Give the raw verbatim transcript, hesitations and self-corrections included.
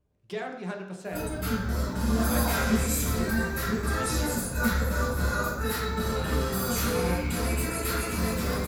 Guarantee one hundred percent.